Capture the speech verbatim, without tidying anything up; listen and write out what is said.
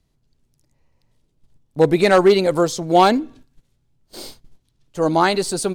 We'll begin our reading at verse one to remind us of some